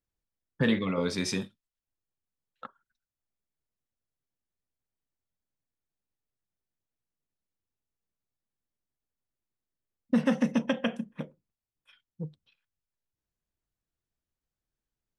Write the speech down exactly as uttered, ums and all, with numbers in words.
Pericolosi, sì.